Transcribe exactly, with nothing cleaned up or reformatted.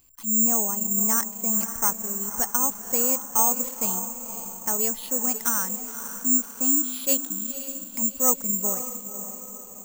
I know I am not saying it properly, but I'll say it all the same, Alyosha went on, in the same shaking and broken voice.